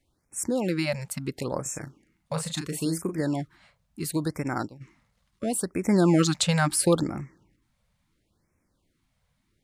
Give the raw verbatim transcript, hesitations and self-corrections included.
Smiju li vjernici biti loše? Osjećate se izgubljeno, izgubiti nadu? Ova se pitanja možda čine apsurdna.